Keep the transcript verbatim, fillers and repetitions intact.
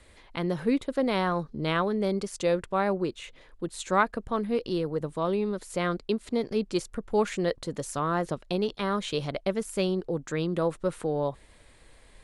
and the hoot of an owl, now and then disturbed by a witch, would strike upon her ear with a volume of sound infinitely disproportionate to the size of any owl she had ever seen or dreamed of before.